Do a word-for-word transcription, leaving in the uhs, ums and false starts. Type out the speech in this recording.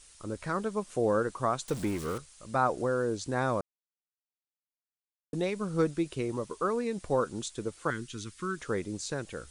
On the count of a ford across the Beaver, about where is now, the neighborhood became of early importance to the French as a fur trading center.